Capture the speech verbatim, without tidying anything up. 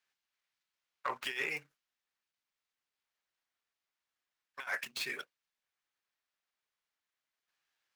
Ok. Ah, qué chido.